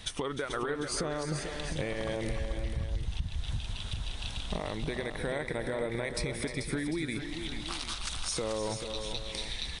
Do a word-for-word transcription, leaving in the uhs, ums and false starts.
Floated down the river some, and I'm digging a crack, and I got a nineteen fifty-three Wheatie. So